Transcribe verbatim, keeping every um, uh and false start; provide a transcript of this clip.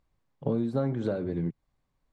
O yüzden güzel benim için.